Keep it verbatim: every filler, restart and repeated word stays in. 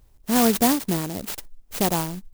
"How is that managed?" said I.